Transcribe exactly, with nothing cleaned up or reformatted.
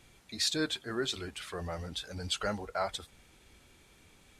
He stood irresolute for a moment and then scrambled out of